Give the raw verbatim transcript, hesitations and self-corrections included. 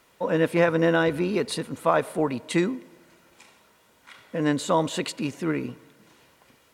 And if you have an N I V, it's in five forty-two. And then Psalm sixty-three.